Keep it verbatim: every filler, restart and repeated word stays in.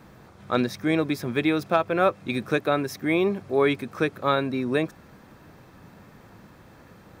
On the screen will be some videos popping up. You could click on the screen, or you could click on the link